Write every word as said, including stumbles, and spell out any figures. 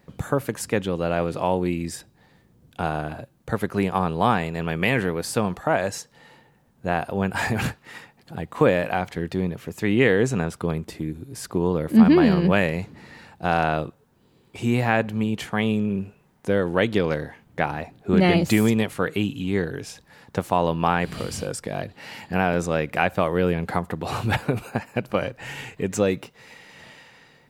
perfect schedule that I was always uh, perfectly online. And my manager was so impressed that when I, I quit after doing it for three years and I was going to school or find mm-hmm. my own way, uh, he had me train the regular guy who had nice. been doing it for eight years to follow my process guide. And I was like, I felt really uncomfortable about that, but it's like,